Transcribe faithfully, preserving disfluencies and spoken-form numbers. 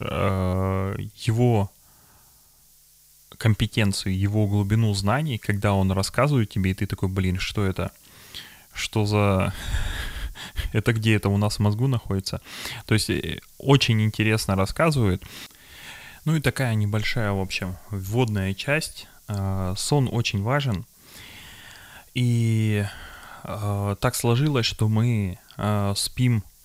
его компетенцию, его глубину знаний, когда он рассказывает тебе, и ты такой, блин, что это? Что за... Это где это у нас в мозгу находится? То есть очень интересно рассказывает. Ну и такая небольшая, в общем, вводная часть. Сон очень важен. И так сложилось, что мы спим